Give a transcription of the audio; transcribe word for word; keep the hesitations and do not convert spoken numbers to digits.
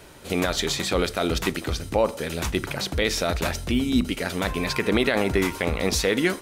Gimnasio, si solo están los típicos deportes, las típicas pesas, las típicas máquinas que te miran y te dicen, ¿en serio?